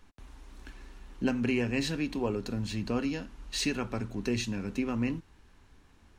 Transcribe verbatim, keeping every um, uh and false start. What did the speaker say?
L'embriaguesa habitual o transitòria, si repercuteix negativament